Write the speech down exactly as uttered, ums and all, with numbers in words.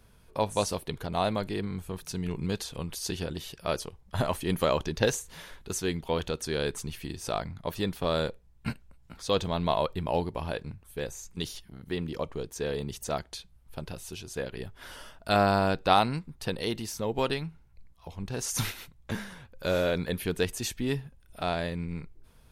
auch was auf dem Kanal mal geben, fünfzehn Minuten mit und sicherlich, also auf jeden Fall auch den Test. Deswegen brauche ich dazu ja jetzt nicht viel sagen. Auf jeden Fall sollte man mal im Auge behalten, wer es nicht, wem die Oddworld-Serie nicht sagt. Fantastische Serie. Äh, dann ten eighty Snowboarding, auch ein Test. äh, ein N vierundsechzig-Spiel, ein